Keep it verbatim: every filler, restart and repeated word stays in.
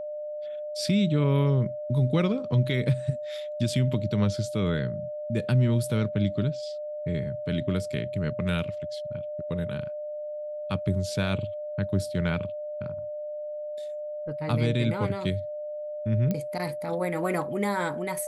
Sí, yo concuerdo, aunque yo soy un poquito más esto de, de- a mí me gusta ver películas, eh, películas que, que me ponen a reflexionar, me ponen a, a pensar, a cuestionar, a, a ver Totalmente, el no, por no. qué. Ujú. Está, está bueno. Bueno, una, una